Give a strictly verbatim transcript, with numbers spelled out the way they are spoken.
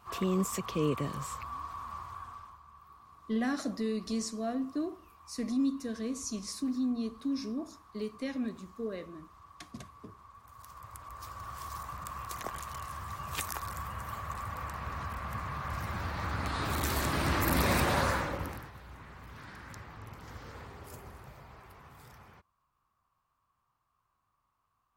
Teen cicadas. L'art de Gesualdo se limiterait s'il soulignait toujours les termes du poème.